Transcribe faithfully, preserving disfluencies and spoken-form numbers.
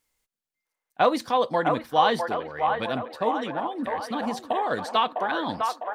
I always call it Marty McFly's DeLorean, but I'm totally wrong there. It's not his car. It's Doc Brown's.